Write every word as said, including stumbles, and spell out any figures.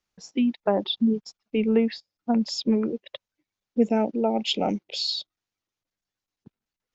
The seedbed needs to be loose and smoothed, without large lumps.